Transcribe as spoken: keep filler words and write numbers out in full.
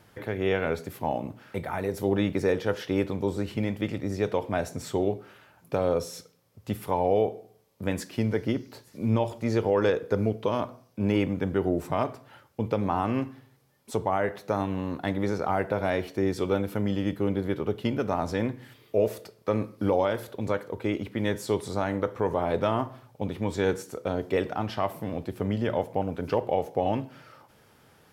Karriere als die Frauen. Egal jetzt, wo die Gesellschaft steht und wo sie sich hinentwickelt, ist es ja doch meistens so, dass die Frau, wenn es Kinder gibt, noch diese Rolle der Mutter neben dem Beruf hat und der Mann, sobald dann ein gewisses Alter erreicht ist oder eine Familie gegründet wird oder Kinder da sind, oft dann läuft und sagt, okay, ich bin jetzt sozusagen der Provider und ich muss jetzt äh, Geld anschaffen und die Familie aufbauen und den Job aufbauen.